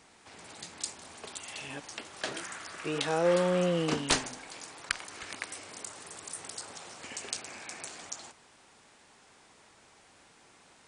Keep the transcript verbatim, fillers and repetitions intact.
Happy Halloween.